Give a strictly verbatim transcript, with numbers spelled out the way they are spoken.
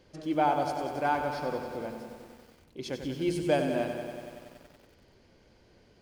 kiválasztott drága sarokkövet, és aki hisz benne,